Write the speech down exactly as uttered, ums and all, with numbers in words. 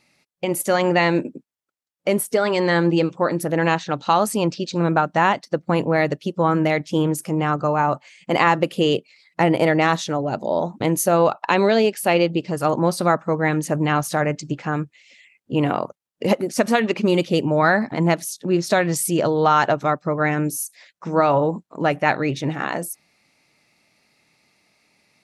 instilling them, instilling in them the importance of international policy and teaching them about that to the point where the people on their teams can now go out and advocate at an international level. And so I'm really excited because all, most of our programs have now started to become, you know, have started to communicate more, and have we've started to see a lot of our programs grow like that region has.